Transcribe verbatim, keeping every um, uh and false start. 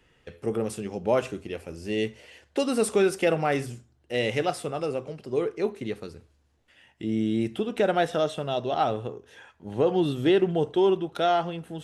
programação de robótica eu queria fazer. Todas as coisas que eram mais é, relacionadas ao computador eu queria fazer. E tudo que era mais relacionado a ah, vamos ver o motor do carro em função